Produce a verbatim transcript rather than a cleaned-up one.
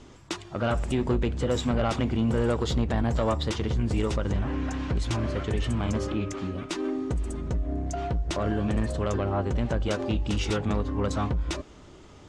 अगर आपकी कोई पिक्चर है उसमें अगर आपने ग्रीन कलर का कुछ नहीं पहना है तो अब आप सैचुरेशन ज़ीरो कर देना। इसमें हमने सैचुरेशन माइनस एट की है और लुमिनेंस थोड़ा बढ़ा देते हैं ताकि आपकी टी शर्ट में वो थोड़ा सा